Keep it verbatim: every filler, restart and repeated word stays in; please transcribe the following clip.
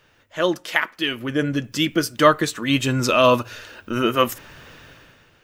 held captive within the deepest, darkest regions of... of